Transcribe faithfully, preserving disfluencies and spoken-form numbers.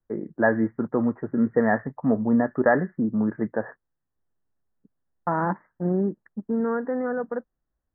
eh, las disfruto mucho, se, se me hacen como muy naturales y muy ricas. Ah, sí, no he tenido la oportunidad